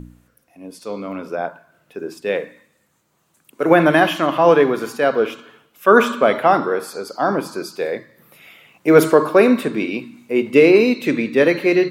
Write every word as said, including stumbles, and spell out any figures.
and is still known as that to this day. But when the national holiday was established first by Congress as Armistice Day, it was proclaimed to be a day to be dedicated